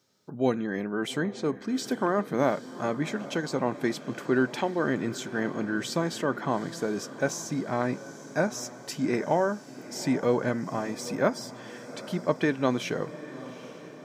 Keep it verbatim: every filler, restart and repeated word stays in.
one-year anniversary, so please stick around for that. Uh, be sure to check us out on Facebook, Twitter, Tumblr, and Instagram under SciStar Comics. That is S C I S T A R C O M I C S to keep updated on the show.